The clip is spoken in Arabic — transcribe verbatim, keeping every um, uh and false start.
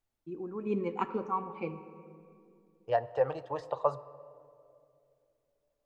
يقولوا لي ان الاكل طعمه حلو. يعني بتعملي تويست خاص